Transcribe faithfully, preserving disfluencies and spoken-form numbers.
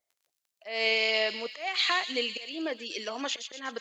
آآ متاحة للجريمة دي، اللي هُم شايفينها